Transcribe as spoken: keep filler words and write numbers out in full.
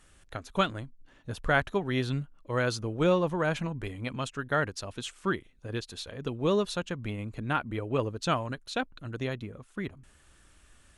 Consequently, as practical reason, or as the will of a rational being, it must regard itself as free. That is to say, the will of such a being cannot be a will of its own, except under the idea of freedom.